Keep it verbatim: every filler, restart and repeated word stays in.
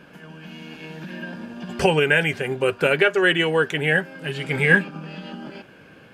pull in anything, but I uh, got the radio working here, as you can hear.